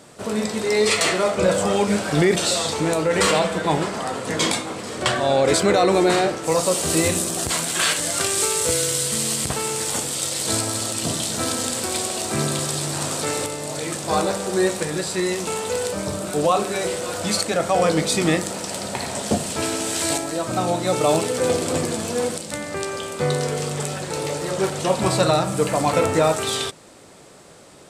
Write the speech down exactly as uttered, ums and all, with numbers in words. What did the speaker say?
पनीर के लिए अदरक लहसुन मिर्च मैं ऑलरेडी डाल चुका हूँ और इसमें डालूँगा मैं थोड़ा सा तेल। पालक को मैं पहले से उबाल के पीस के रखा हुआ है मिक्सी में, तो ये अपना हो गया ब्राउन। ये अपना चॉप मसाला जो टमाटर प्याज